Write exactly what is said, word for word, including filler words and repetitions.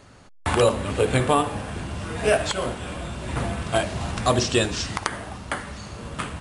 Will, you wanna play ping pong? Yeah, sure. Alright, I'll be skins.